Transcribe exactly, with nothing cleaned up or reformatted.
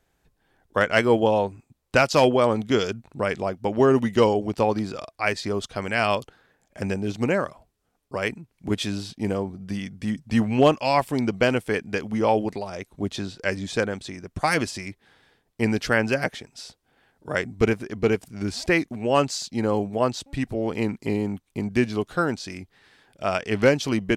right? I go, well, that's all well and good, right? Like, but where do we go with all these I C Os coming out? And then there's Monero, right? Which is, you know, the, the, the one offering the benefit that we all would like, which is, as you said, M C, the privacy in the transactions, right? But if but if the state wants, you know, wants people in in, in digital currency, uh, eventually Bitcoin